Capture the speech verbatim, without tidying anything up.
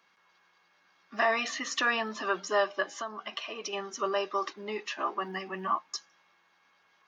Various historians have observed that some Akkadians were labelled neutral when they were not.